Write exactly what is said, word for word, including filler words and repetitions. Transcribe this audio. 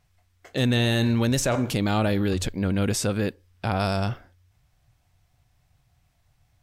And then when this album came out, I really took no notice of it. Uh,